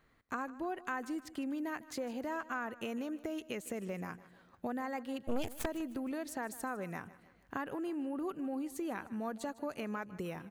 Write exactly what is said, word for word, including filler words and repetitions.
ᱟᱠᱵᱚᱨ ᱟᱡᱤᱡ ᱠᱤᱢᱤᱱᱟᱜ ᱪᱮᱦᱨᱟ ᱟᱨ ᱮᱱᱮᱢ ᱛᱮᱭ ᱮᱥᱮᱨ ᱞᱮᱱᱟ, ᱚᱱᱟ ᱞᱟᱹᱜᱤᱫ ᱢᱤᱫ ᱥᱟᱹᱨᱤ ᱫᱩᱞᱟᱹᱲ ᱥᱟᱨᱥᱟᱣ ᱮᱱᱟ ᱟᱨ ᱩᱱᱤ ᱢᱩᱬᱩᱫ ᱢᱚᱦᱤᱥᱤᱭᱟᱜ ᱢᱚᱨᱡᱟ ᱠᱚ ᱮᱢᱟᱫ ᱫᱮᱭᱟ ᱾